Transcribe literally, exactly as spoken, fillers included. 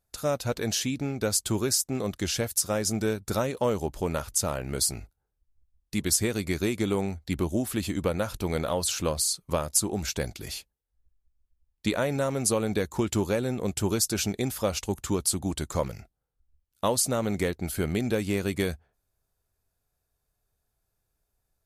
Stadtrat hat entschieden, dass Touristen und Geschäftsreisende drei Euro pro Nacht zahlen müssen. Die bisherige Regelung, die berufliche Übernachtungen ausschloss, war zu umständlich. Die Einnahmen sollen der kulturellen und touristischen Infrastruktur zugutekommen. Ausnahmen gelten für Minderjährige,